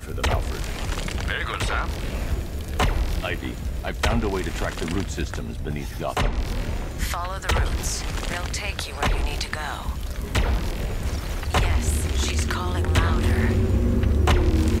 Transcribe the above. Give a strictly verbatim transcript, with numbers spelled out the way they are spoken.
for them, Alfred. Very good, Sam. Ivy, I've found a way to track the root systems beneath Gotham. Follow the roots. They'll take you where you need to go. Yes, she's calling louder.